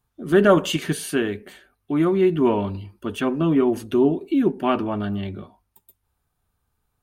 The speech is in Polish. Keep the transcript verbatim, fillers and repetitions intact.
Wydał cichy syk, ujął jej dłoń, pociągnął ją w dół i upadła na niego.